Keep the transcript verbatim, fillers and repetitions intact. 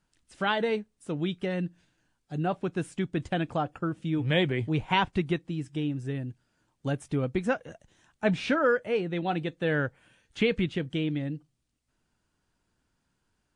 It's Friday. It's the weekend. Enough with this stupid ten o'clock curfew. Maybe. We have to get these games in. Let's do it. Because I'm sure, A, they want to get their championship game in.